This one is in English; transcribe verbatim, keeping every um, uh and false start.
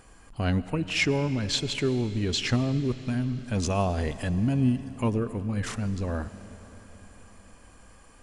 I am quite sure my sister will be as charmed with them as I and many other of my friends are.